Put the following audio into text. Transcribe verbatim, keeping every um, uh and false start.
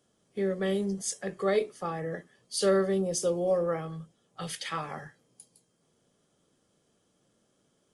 He remains a great fighter, serving as the war rum of Tyre.